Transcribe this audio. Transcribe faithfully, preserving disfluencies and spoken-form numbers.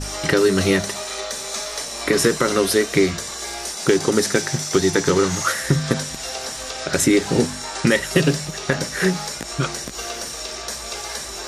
Cabrón, imagínate. Que sepan, no sé, que, que comes caca, pues sí está cabrón, ¿no? Así es como.